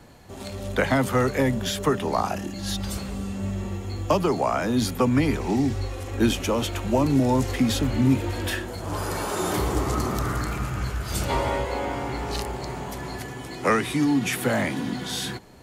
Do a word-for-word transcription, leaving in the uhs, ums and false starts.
to have her eggs fertilized. Otherwise, the male is just one more piece of meat. Her huge fangs